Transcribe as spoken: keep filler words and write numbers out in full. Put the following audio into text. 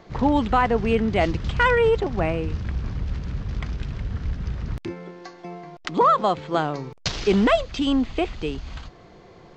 pulled by the wind and carried away. Lava flow. In nineteen fifty,